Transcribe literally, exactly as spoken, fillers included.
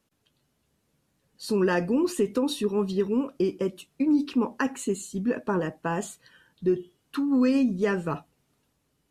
Son lagon s'étend sur environ et est uniquement accessible par la passe de Tuejava.